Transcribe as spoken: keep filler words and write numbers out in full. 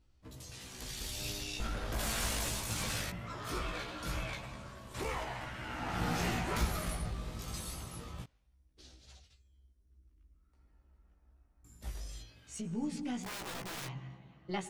Si buscas las